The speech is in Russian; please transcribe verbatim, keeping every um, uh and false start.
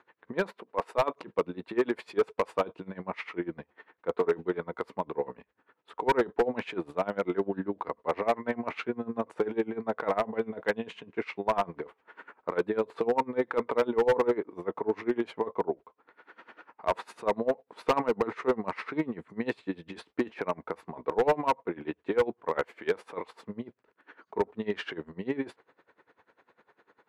К месту посадки подлетели все спасательные машины, которые были на космодроме. Скорые помощи замерли у люка, пожарные машины нацелили на корабль наконечники шлангов, радиационные контролеры закружились вокруг. А в, само, в самой большой машине вместе с диспетчером космодрома прилетел профессор Смит, крупнейший в мире